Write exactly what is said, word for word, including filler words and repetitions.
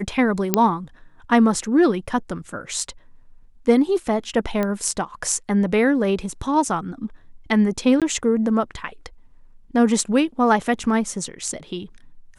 terribly long. I must really cut them first." Then he fetched a pair of stalks, and the bear laid his paws on them, and the tailor screwed them up tight. "Now just wait while I fetch my scissors," said he.